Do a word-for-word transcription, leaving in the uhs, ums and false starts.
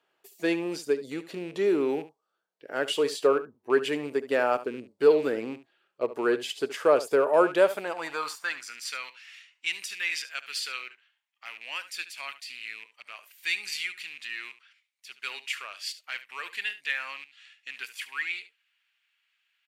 things that you can do to actually start bridging the gap and building a bridge to trust. There are definitely those things. And so in today's episode, I want to talk to you about things you can do to build trust. I've broken it down into three